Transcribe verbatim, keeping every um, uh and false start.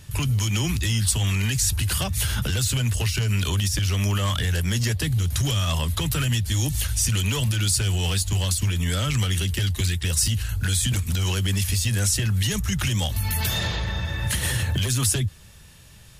Claude Bonneau, et il s'en expliquera la semaine prochaine au lycée Jean Moulin et à la médiathèque de Thouars. Quant à la météo, si le nord des Deux-Sèvres restera sous les nuages, malgré quelques éclaircies, le sud devrait bénéficier d'un ciel bien plus clément. Les obsèques